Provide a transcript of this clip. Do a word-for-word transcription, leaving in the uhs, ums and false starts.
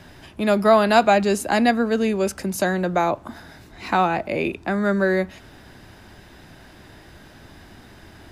You know, growing up, I just, I never really was concerned about how I ate. I remember